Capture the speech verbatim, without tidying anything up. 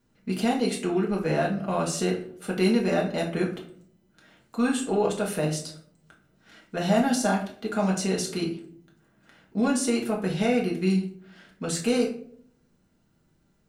Vi kan ikke stole på verden og os selv, for denne verden er dømt. Guds ord står fast. Hvad han har sagt, det kommer til at ske. Uanset hvor behageligt vi måske